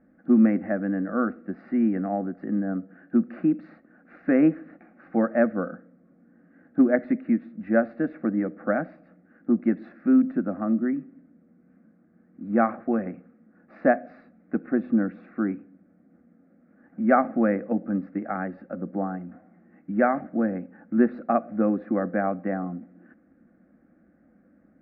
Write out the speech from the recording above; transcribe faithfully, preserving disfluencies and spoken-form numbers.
who made heaven and earth, the sea and all that's in them, who keeps faith forever, who executes justice for the oppressed, who gives food to the hungry. Yahweh sets the prisoners free. Yahweh opens the eyes of the blind. Yahweh lifts up those who are bowed down.